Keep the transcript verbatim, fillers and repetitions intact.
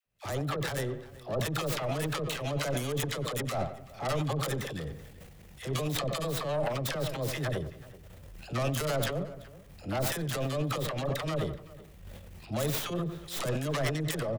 ଭାଇଙ୍କଠାରେ ଅଧିକ ସାମରିକ କ୍ଷମତା ନିୟୋଜିତ କରିବା ଆରମ୍ଭ କରିଥିଲେ ଏବଂ ସତରଶହ ଅଣଚାଶ ମସିହାରେ ନଞ୍ଜରାଜ ନାସିର ଜଙ୍ଗଙ୍କ ସମର୍ଥନରେ ମୈଶୂର ସୈନ୍ୟବାହିନୀଟିର